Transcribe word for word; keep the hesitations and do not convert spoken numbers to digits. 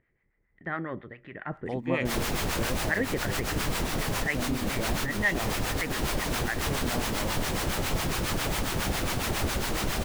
ダウンロードできるアプリで、歩いてからできる。最近ね、何々で稼ぐみたいなのがある。